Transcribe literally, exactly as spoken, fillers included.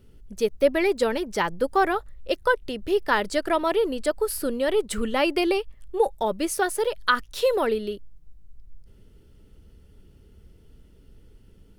ଯେତେବେଳେ ଜଣେ ଯାଦୁକର ଏକ ଟିଭି କାର୍ଯ୍ୟକ୍ରମରେ ନିଜକୁ ଶୂନ୍ୟରେ ଝୁଲାଇଦେଲେ, ମୁଁ ଅବିଶ୍ୱାସରେ ଆଖି ମଳିଲି।